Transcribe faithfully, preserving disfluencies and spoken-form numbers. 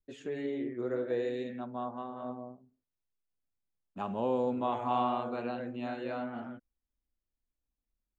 श्री गुरवे नमः। नमो महावरण्याय